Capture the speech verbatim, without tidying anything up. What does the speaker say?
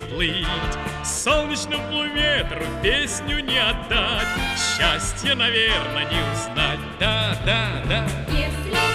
плыть. Солнечному ветру песню не отдать, счастье, наверное, не узнать. Да, да, да.